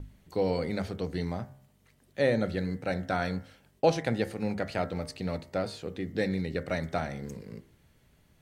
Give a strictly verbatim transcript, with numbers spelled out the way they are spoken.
είναι αυτό το βήμα, ε, να βγαίνουμε prime time, όσο και αν διαφωνούν κάποια άτομα της κοινότητας, ότι δεν είναι για prime time